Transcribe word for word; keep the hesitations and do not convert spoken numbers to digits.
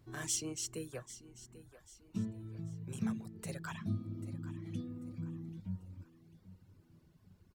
安心していいよ、見守ってるから。